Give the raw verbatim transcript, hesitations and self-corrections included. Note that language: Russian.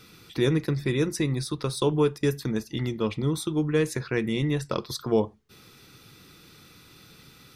Члены Конференции несут особую ответственность и не должны усугублять сохранение статус-кво.